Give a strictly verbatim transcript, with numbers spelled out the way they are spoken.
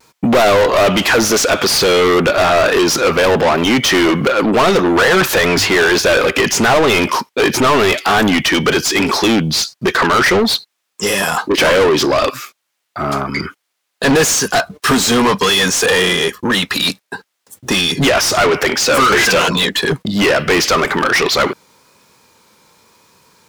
Well, uh, because this episode uh, is available on YouTube, one of the rare things here is that like it's not only inc- it's not only on YouTube, but it includes the commercials. Yeah, which I always love. Um, and this uh, presumably is a repeat. The yes, I would think so. Version on YouTube. Yeah, based on the commercials, I would.